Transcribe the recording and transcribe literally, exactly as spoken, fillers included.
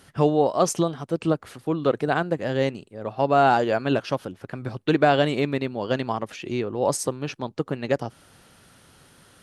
هو اصلا حاطط لك في فولدر كده عندك اغاني، يروح هو بقى يعمل لك شافل، فكان بيحط لي بقى اغاني امينيم واغاني ما اعرفش ايه، اللي هو اصلا مش منطقي ان جت على